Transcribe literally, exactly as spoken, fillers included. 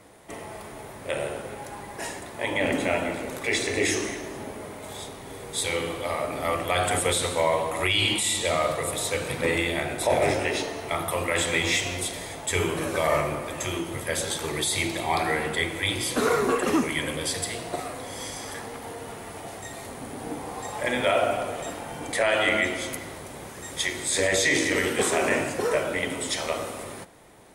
uh, Anglican Christian history. So um, I would like to first of all greet uh, Professor Pillay and congratulations, uh, congratulations to um, the two professors who received the honorary degrees from the university. And uh, Chinese, she says she's doing the same that means